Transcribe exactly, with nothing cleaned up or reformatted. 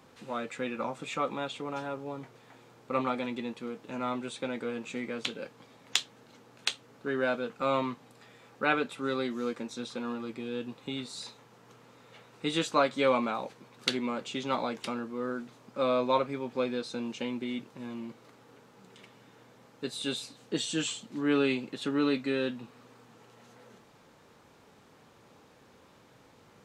why I traded off a Shockmaster when I had one, but I'm not going to get into it, and I'm just going to go ahead and show you guys the deck. Three Rabbit. Um, Rabbit's really, really consistent and really good. He's he's just like, yo, I'm out, pretty much. He's not like Thunderbird. Uh, a lot of people play this in Chain Beat, and it's just, it's just really, it's a really good